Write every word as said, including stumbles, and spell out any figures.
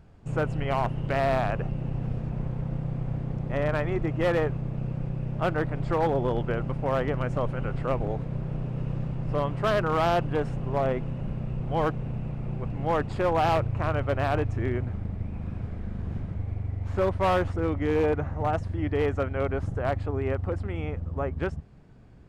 sets me off bad. And I need to get it under control a little bit before I get myself into trouble. So I'm trying to ride just like more with more chill out kind of an attitude. So far so good. Last few days I've noticed actually it puts me like just